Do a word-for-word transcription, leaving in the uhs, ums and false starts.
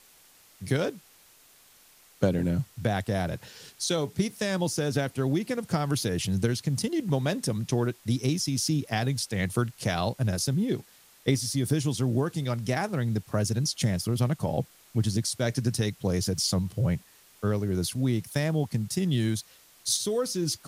Good. Better now. Back at it. So Pete Thamel says, after a weekend of conversations, there's continued momentum toward the A C C adding Stanford, Cal, and S M U. A C C officials are working on gathering the president's chancellors on a call, which is expected to take place at some point earlier this week. Thamel continues, sources